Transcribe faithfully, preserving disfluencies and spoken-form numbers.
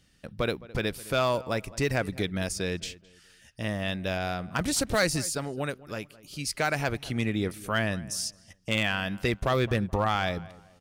but it but it felt like it did have a good message. And um, I'm just surprised his some one of, like he's got to have a community of friends, and they've probably been bribed